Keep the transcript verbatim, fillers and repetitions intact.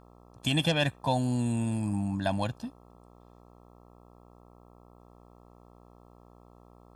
¿Tiene que ver con la muerte?